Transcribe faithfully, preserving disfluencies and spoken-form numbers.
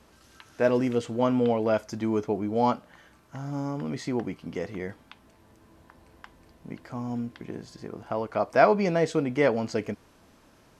That'll leave us one more left to do with what we want. Um, let me see what we can get here. We come, disable the helicopter. That would be a nice one to get once I can.